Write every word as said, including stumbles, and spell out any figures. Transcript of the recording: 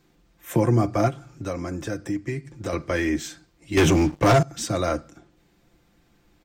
Forma part del menjar típic del país i és un pla salat.